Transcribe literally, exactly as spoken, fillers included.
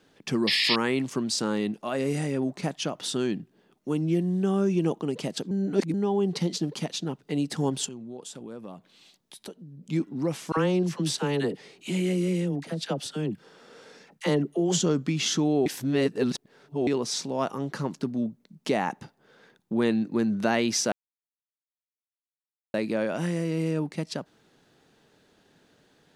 to refrain from saying, oh, yeah, yeah, yeah, we'll catch up soon. When you know you're not going to catch up, no, no intention of catching up anytime soon whatsoever, you refrain from saying it. Yeah, yeah, yeah, yeah, we'll catch up soon. And also be sure if you feel a slight uncomfortable gap when when they say, they go, oh, yeah, yeah, yeah, we'll catch up.